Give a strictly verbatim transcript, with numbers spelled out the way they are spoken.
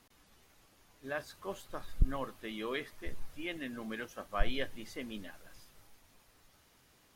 Las costas norte y oeste tienen numerosas bahías diseminadas.